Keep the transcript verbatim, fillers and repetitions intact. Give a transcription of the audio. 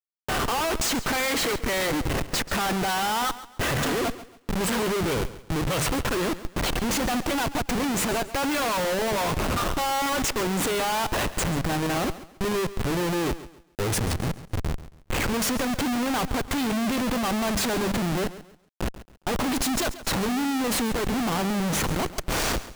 아, 축하해, 실패. 축하한다. 이사를 뭐가 성타냐? 임시단편 아파트로 이사 갔다며. 아, 전세야. 잠깐만. 오늘 본인이 어디서 사? 교수단편이면 아파트 임대료도 만만치 않을 텐데. 아, 거기 진짜 젊은 예술가들이 많은 사람?